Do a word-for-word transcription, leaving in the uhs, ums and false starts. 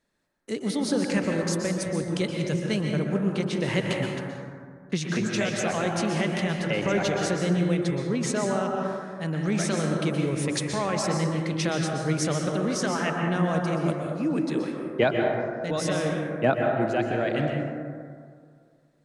It was also the capital expense would get you the thing, but it wouldn't get you the headcount. Because you couldn't charge the I T headcount to the exactly. project, so then you went to a reseller, and the reseller would give you a fixed price, and then you could charge the reseller, but the reseller had no idea what you were doing. Yep. And well, so, yep, you're exactly right. And